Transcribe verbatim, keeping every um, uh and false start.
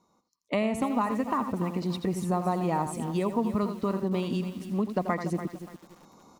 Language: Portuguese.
É, são várias etapas, né, que a gente precisa avaliar, assim. E eu, como produtora também, e muito da parte executiva,